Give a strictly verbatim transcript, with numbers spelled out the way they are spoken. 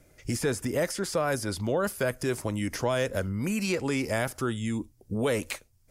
He says the exercise is more effective when you try it immediately after you wake.